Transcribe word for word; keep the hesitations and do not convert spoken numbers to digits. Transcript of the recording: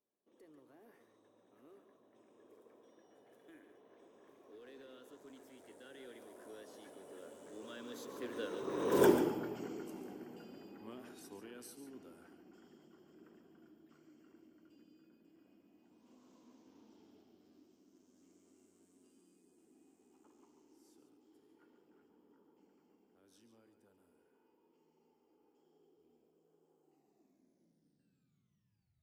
ってんのか？うん。俺があそこについて誰よりも詳しいことはお前も知ってるだろう。まあそりゃそうだ。始まりだな。